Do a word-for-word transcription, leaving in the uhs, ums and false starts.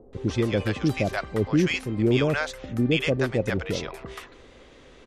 Oficial de Justicia, o C I S, envió unas directamente a prisión.